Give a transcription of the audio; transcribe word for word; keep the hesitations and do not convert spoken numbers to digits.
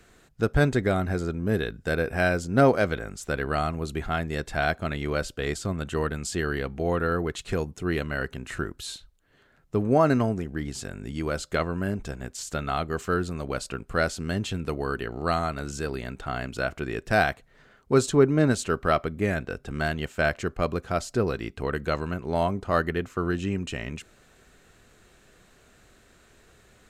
The Pentagon has admitted that it has no evidence that Iran was behind the attack on a U S base on the Jordan-Syria border, which killed three American troops. The one and only reason the U S government and its stenographers in the Western press mentioned the word Iran a zillion times after the attack was to administer propaganda to manufacture public hostility toward a government long targeted for regime change.